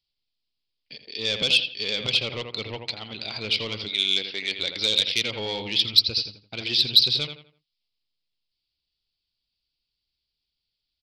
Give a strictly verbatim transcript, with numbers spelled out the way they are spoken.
يا باشا يا باشا، الروك الروك عامل احلى شغل في ال... في الاجزاء الاخيره، هو وجيسون ستاثام. عارف جيسون ستاثام؟